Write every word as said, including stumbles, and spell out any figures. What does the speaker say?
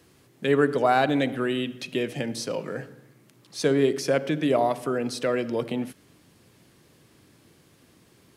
They were glad and agreed to give him silver. So he accepted the offer and started looking for